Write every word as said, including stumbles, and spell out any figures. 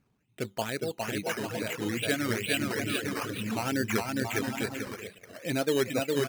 The Bible, the Bible, Bible, Bible regeneration, regeneration, regeneration, monitored, monitored. In other words, in other words,